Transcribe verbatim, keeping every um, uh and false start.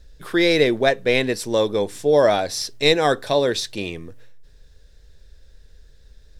create a Wet Bandits logo for us in our color scheme.